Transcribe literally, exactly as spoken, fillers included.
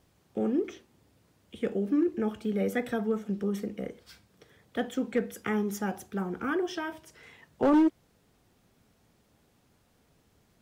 und hier oben noch die Lasergravur von Bose und Elle. Dazu gibt es einen Satz blauen Aluschafts und